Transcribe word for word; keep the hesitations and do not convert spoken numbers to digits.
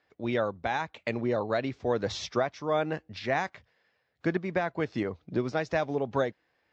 We are back, and we are ready for the stretch run. Jack, good to be back with you. It was nice to have a little break.